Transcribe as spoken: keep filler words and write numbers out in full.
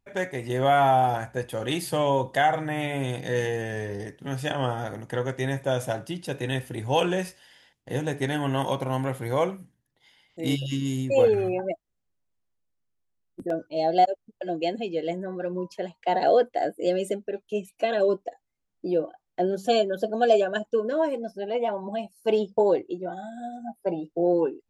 que lleva este chorizo, carne, eh, ¿cómo se llama? Creo que tiene esta salchicha, tiene frijoles. Ellos le tienen uno- otro nombre al frijol. Sí, Y bueno, sí, yo he hablado con colombianos y yo les nombro mucho las caraotas. Y ellos me dicen, ¿pero qué es caraota? Y yo, "Ah, no sé, no sé cómo le llamas tú. No, eh, nosotros le llamamos es frijol. Y yo, ah, frijol.